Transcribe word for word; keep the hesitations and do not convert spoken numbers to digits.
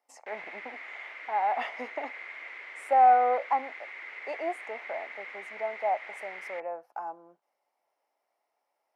screen. uh, so, and it is different because you don't get the same sort of um,